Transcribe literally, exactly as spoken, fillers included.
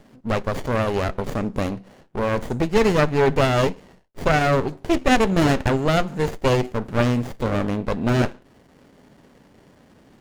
like Australia or something, where it's the beginning of your day. So keep that in mind. I love this day for brainstorming, but not